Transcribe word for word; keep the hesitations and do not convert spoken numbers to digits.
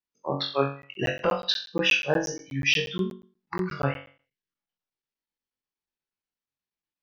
entre la porte cauchoise et le château Bouveret.